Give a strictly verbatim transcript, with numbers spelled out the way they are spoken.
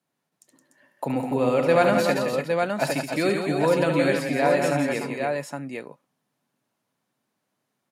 Como jugador de baloncesto, asistió y jugó en la Universidad de San Diego.